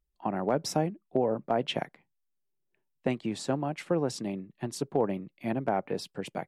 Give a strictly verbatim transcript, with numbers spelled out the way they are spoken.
on our website or by check. Thank you so much for listening and supporting Anabaptist Perspective.